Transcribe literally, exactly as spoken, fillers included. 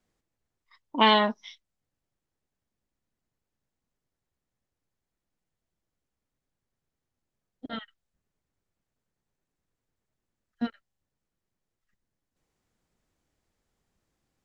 À, ừ, ừ,